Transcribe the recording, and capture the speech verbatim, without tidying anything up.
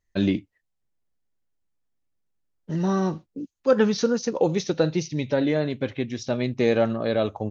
lì. Ma guarda, mi sono sem- ho visto tantissimi italiani perché giustamente erano, era il